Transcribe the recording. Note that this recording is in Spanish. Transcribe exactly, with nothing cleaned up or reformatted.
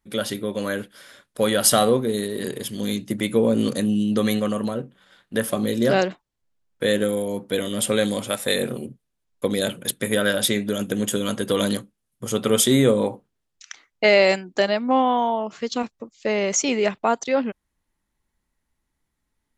clásico comer pollo asado, que es muy típico en, en un domingo normal de familia, Claro. pero, pero no solemos hacer comidas especiales así durante mucho, durante todo el año. ¿Vosotros sí o...? Eh, tenemos fechas, fe- sí, días patrios,